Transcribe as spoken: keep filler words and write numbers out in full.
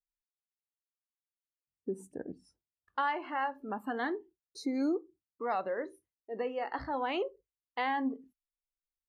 sisters. I have مثلا two brothers. لدي أخوين and